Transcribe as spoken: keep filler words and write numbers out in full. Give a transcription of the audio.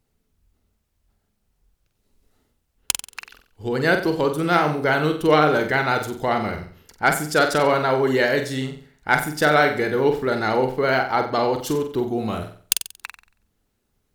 Ho nye toxɔdunu amuganutoa le Ghana dukɔa me. Asitsatsa wɔnawo yia edzi. Asitsala geɖewo ƒlena woƒe agbawo tso Togo me.